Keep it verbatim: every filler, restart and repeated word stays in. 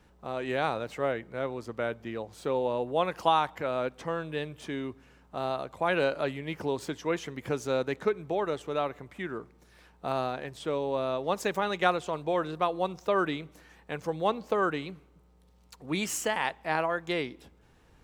Uh, yeah, that's right. That was a bad deal. So uh, one o'clock uh, turned into uh, quite a, a unique little situation because uh, they couldn't board us without a computer. Uh, and so uh, once they finally got us on board, it was about one thirty. And from one thirty, we sat at our gate